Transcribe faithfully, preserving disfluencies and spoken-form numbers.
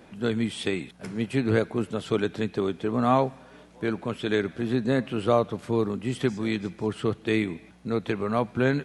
de dois mil e seis. Admitido o recurso na folha trinta e oito do Tribunal, pelo conselheiro presidente, os autos foram distribuídos por sorteio no Tribunal Pleno